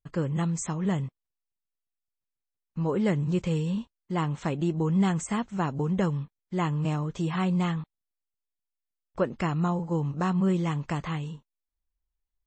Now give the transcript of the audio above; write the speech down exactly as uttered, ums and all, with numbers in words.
cỡ năm sáu lần. Mỗi lần như thế, làng phải đi bốn nang sáp và bốn đồng, làng nghèo thì hai nang. Quận Cà Mau gồm ba mươi làng cả thảy.